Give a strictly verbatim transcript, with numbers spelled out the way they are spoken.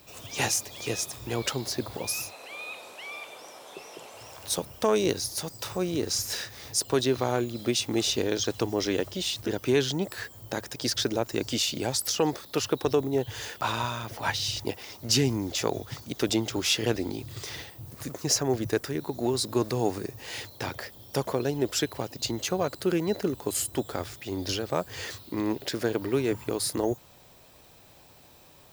Jest, jest, miauczący głos. Co to jest? Co to jest? Spodziewalibyśmy się, że to może jakiś drapieżnik, tak, taki skrzydlaty, jakiś jastrząb, troszkę podobnie. A właśnie, dzięcioł. I to dzięcioł średni. Niesamowite, to jego głos godowy. Tak, to kolejny przykład dzięcioła, który nie tylko stuka w pień drzewa, czy werbluje wiosną,